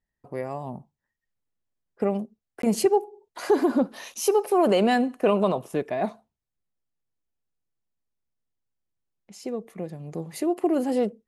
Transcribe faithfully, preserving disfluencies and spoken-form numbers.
고요. 그럼 그냥 십오 십오 프로 내면 그런 건 없을까요? 십오 프로 정도? 십오 프로도 사실